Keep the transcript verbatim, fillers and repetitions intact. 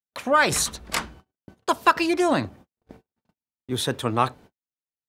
Christ! What the fuck are you doing? You said to knock